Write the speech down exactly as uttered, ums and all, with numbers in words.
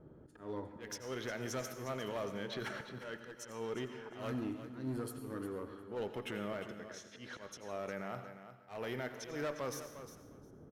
stalo. Jak sa hovorí, že ani zastruhaný vlas, nie? Či tak, tak sa hovorí. Ale ani, ani zastruhaný vlas. Bolo počuť, no aj to tak stíchla celá arena. Ale inak celý zápas